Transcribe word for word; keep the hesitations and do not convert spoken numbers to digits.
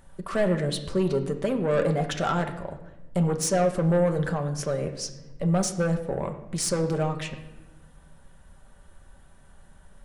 The creditors pleaded that they were an extra article and would sell for more than common slaves, and must therefore be sold at auction.